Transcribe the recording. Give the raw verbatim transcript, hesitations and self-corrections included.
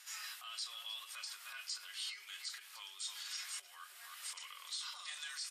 Uh, so all the festive pets and their humans could pose for photos. And there's